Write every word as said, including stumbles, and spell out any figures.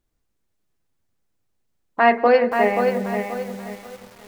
Ai, pois é, né?